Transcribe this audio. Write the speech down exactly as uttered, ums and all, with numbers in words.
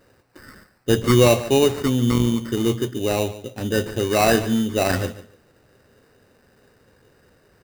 but you are forcing me to look at wealth and at horizons I have